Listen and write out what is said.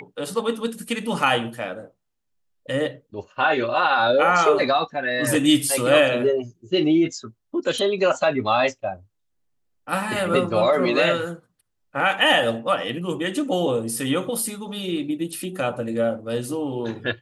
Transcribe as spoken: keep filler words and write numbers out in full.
Eu sou muito, muito daquele do raio, cara. É. Do raio? Ah, eu achei Ah, legal, cara. o É, como é Zenitsu, que é o é. dele? Zenitsu. Puta, achei ele engraçado demais, cara. Ah, é, Ele meu, meu dorme, né? problema. Ah, é, ó, ele dormia de boa. Isso aí eu consigo me, me identificar, tá ligado? Mas o.